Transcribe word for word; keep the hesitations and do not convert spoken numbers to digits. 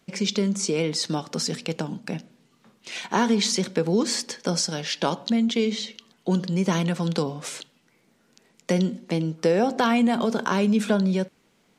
Existenzielles macht er sich Gedanken. Er ist sich bewusst, dass er ein Stadtmensch ist und nicht einer vom Dorf. Denn wenn dort einer oder eine flaniert,